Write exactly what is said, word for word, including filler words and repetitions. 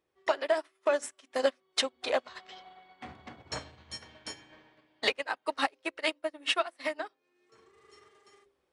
पलड़ा फर्ज की तरफ झुक गया भाभी। लेकिन आपको भाई के प्रेम पर विश्वास है ना?